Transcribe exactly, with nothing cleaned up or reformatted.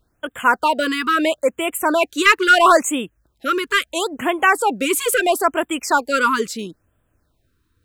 खाता बनेबा में एतेक समय किएक लऽ रहल छी? हम एतय एक घंटासँ बेसी समयसँ प्रतीक्षा कऽ रहल छी!